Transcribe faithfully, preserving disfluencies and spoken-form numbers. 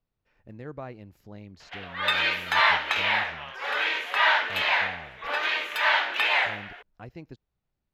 and thereby inflamed still more the vengeance of God. And I think the